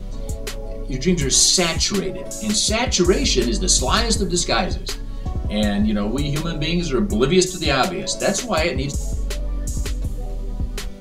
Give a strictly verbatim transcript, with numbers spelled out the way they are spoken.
Your dreams are saturated, and saturation is the slyest of disguises. And you know, we human beings are oblivious to the obvious. That's why it needs